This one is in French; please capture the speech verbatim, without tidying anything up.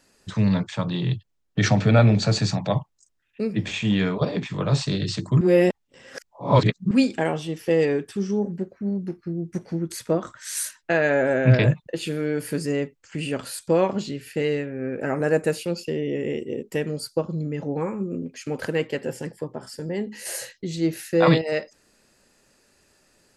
Tout le monde aime faire des, des championnats, donc ça, c'est sympa. Et Mm. puis, euh, ouais, et puis voilà, c'est, c'est cool. Ouais. Oh, ok. Oui, alors j'ai fait euh, toujours beaucoup, beaucoup, beaucoup de sport. Euh, Ok. je faisais plusieurs sports. J'ai fait. Euh, alors la natation, c'était mon sport numéro un. Donc, je m'entraînais quatre à cinq fois par semaine. J'ai Ah oui. fait